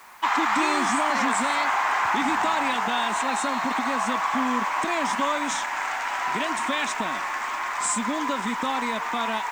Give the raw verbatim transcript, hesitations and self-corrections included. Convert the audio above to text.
De João José e vitória da seleção portuguesa por três a dois. Grande festa. Segunda vitória para